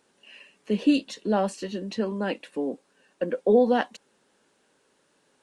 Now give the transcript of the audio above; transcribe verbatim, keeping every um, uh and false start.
The heat lasted until nightfall, and all that